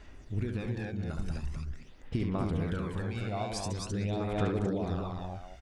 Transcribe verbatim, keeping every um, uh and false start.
Would it end in nothing? He muttered over me obstinately after a little while.